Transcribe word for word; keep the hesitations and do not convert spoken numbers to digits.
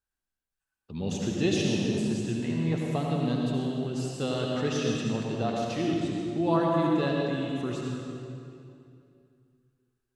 The most traditional consisted mainly of fundamentalist uh, Christians and Orthodox Jews, who argued that the first